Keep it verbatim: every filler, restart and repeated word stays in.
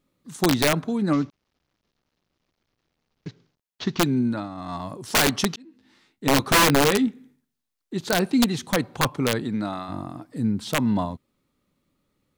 for example, you know, chicken, uh, fried chicken in a Korean way. It's, I think it is quite popular in, uh, in some uh,